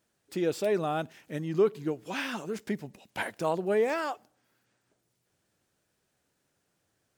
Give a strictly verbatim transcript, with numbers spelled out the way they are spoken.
T S A line, and you look, you go, wow, there's people packed all the way out.